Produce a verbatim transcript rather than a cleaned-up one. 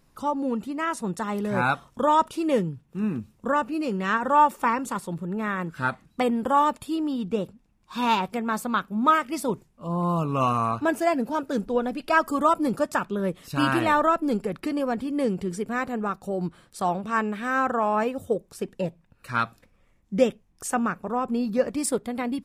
ข้อมูลที่น่าสนใจเลย ร, รอบที่หนึ่งรอบที่หนึ่งนะรอบแฟ้มสะสมผลงานเป็นรอบที่มีเด็กแห่กันมาสมัครมากที่สุดอ๋อเหรอมันแสดงถึงความตื่นตัวนะพี่ก้าวคือรอบหนึ่งก็จัดเลยปีที่แล้วรอบหนึ่งเกิดขึ้นในวันที่หนึ่งถึงสิบห้าธันวาคมสองพันห้าร้อยหกสิบเอ็ดครับเด็กสมัครรอบนี้เยอะที่สุดทั้งๆที่